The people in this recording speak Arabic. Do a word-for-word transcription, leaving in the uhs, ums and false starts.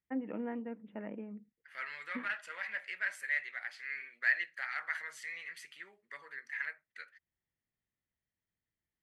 عندي الاونلاين ده مش على ايامي. فالموضوع بقى اتسوحنا في ايه بقى السنه دي بقى، عشان بقى لي بتاع اربع خمس سنين ام سي كيو باخد الامتحانات